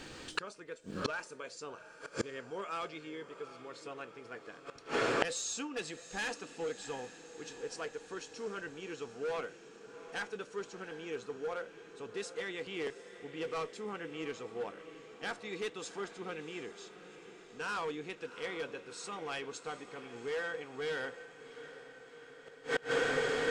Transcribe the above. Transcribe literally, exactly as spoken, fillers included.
constantly gets blasted by sunlight. You're going to get more algae here because there's more sunlight and things like that. As soon as you pass the photic zone, which it's like the first two hundred meters of water, after the first two hundred meters, the water, so this area here will be about two hundred meters of water. After you hit those first two hundred meters, now you hit an area that the sunlight will start becoming rarer and rarer.